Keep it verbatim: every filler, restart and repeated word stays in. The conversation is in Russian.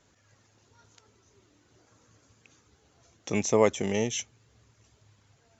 танцевать умеешь